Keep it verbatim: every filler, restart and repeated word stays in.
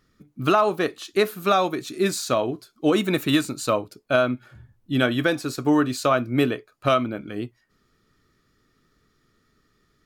Vlahovic, if Vlahovic is sold, or even if he isn't sold, um, you know, Juventus have already signed Milik permanently.